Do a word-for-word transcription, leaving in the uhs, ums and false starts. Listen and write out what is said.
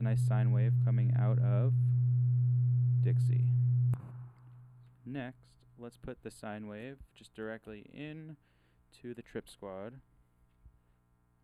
A nice sine wave coming out of Dixie. Next, let's put the sine wave just directly in to the Trip Squad.